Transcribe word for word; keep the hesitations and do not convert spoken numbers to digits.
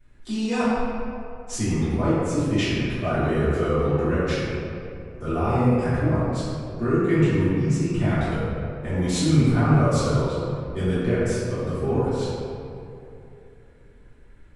Kia seemed quite sufficient by way of verbal direction. The lion at once broke into an easy canter, and we soon found ourselves in the depths of the forest.